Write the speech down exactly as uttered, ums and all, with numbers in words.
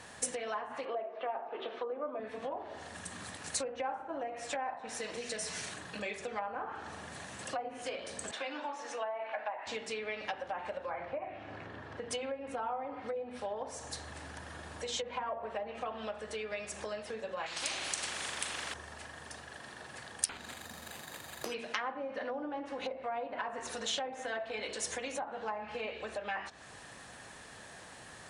The elastic leg straps, which are fully removable. To adjust the leg straps, you simply just move the runner, place it between the horse's leg and back to your D-ring at the back of the blanket. The D-rings are reinforced. This should help with any problem of the D-rings pulling through the blanket. We've added an ornamental hip braid. As it's for the show circuit, it just pretties up the blanket with a match.